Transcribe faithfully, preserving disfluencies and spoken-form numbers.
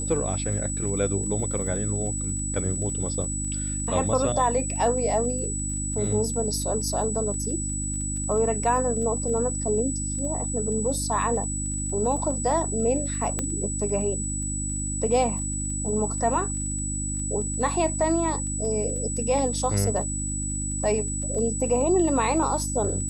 أكتر عشان يأكّل ولاده، اللي هُم كانوا جعانين وممكن كانوا يموتوا مثلًا، لو أحب أرُد مثلًا عليك أوي، أوي إمم. بالنسبة للسؤال، السؤال ده لطيف، هو يرجّعنا للنقطة اللي أنا اتكلّمت فيها، إحنا بنبُص على الموقف ده من حقيقي اتجاهين، اتجاه المجتمع والناحية التانية آآ اتجاه الشخص إمم. ده. طيب الاتجاهين اللي معانا أصلًا